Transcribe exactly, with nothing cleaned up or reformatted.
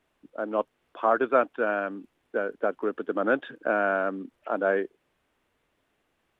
I'm not part of that um, that, that group at the minute, um, and I